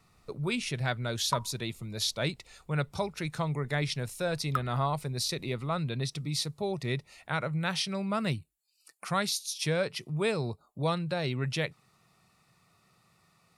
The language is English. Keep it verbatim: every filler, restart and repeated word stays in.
that we should have no subsidy from the state when a paltry congregation of thirteen and a half in the City of London is to be supported out of national money. Christ's Church will one day reject